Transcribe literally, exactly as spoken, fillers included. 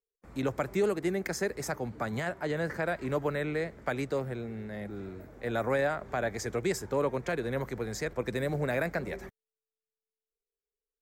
Y los partidos lo que tienen que hacer es acompañar a Janeth Jara y no ponerle palitos en, el, en la rueda para que se tropiece. Todo lo contrario, tenemos que potenciar porque tenemos una gran candidata.